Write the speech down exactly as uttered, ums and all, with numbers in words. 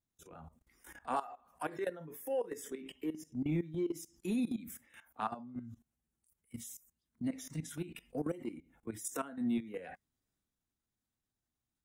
as well. Uh, idea number four this week is New Year's Eve. Um, it's next next week already. We're starting a new year.